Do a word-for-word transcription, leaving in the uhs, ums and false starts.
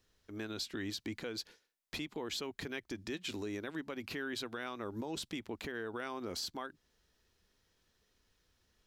ministries, because people are so connected digitally, and everybody carries around, or most people carry around a smart